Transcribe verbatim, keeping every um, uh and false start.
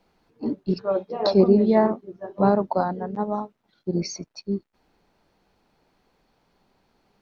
i Keyila barwana n'Abafilisitiya